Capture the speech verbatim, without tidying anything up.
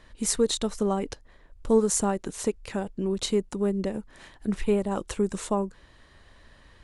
He switched off the light, pulled aside the thick curtain which hid the window, and peered out through the fog.